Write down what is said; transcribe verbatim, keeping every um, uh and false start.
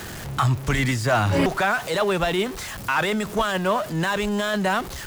ampuliriza buka era we bali ab'emikwano n'ab'enganda